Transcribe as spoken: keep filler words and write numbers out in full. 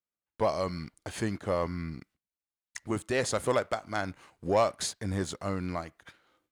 But um, I think um, with this, I feel like Batman works in his own like